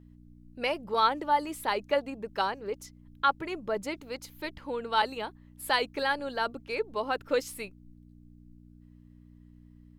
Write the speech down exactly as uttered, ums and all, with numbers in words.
ਮੈਂ ਗੁਆਂਢ ਵਾਲੀ ਸਾਈਕਲ ਦੀ ਦੁਕਾਨ ਵਿੱਚ ਆਪਣੇ ਬਜਟ ਵਿੱਚ ਫਿੱਟ ਹੋਣ ਵਾਲੀਆਂ ਸਾਈਕਲਾਂ ਨੂੰ ਲੱਭ ਕੇ ਬਹੁਤ ਖੁਸ਼ ਸੀ।